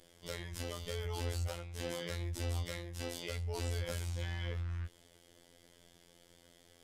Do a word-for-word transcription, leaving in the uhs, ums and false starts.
Solo quiero besarte y poseerte.